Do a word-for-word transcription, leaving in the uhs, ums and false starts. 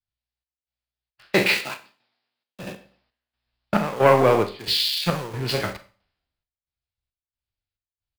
God. Uh, Orwell was just so, he was like a